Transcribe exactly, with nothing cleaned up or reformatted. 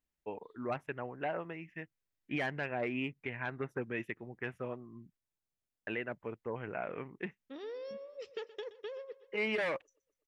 lo hacen a un lado, me dice, y andan ahí quejándose, me dice, como que son Elena por todos lados. Mm. Y yo,